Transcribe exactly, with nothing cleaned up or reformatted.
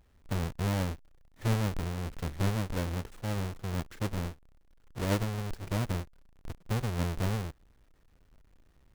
Riding them together, the other one died.